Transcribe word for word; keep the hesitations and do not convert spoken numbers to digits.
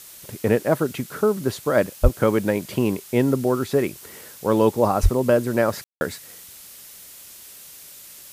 in an effort to curb the spread of COVID nineteen in the border city, where local hospital beds are now scarce.